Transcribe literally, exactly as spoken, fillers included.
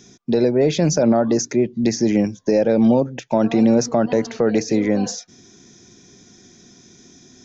Deliberations are not discrete decisions; they are a more continuous context for decisions.